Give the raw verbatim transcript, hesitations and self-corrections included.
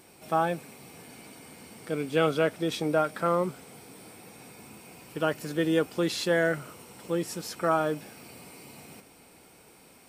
five. Go to jones air conditioning dot com. If you like this video, please share, please subscribe.